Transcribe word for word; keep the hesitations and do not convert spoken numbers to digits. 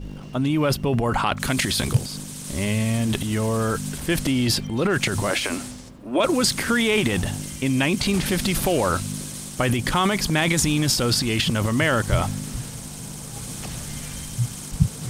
on the U S Billboard Hot Country Singles. And your fifties literature question. What was created in nineteen fifty-four by the Comics Magazine Association of America?